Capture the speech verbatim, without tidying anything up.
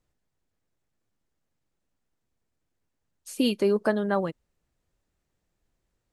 Sí, estoy buscando una buena.